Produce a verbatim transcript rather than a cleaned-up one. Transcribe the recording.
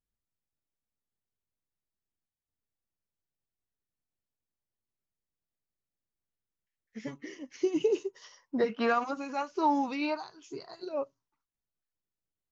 De aquí vamos es a subir al cielo.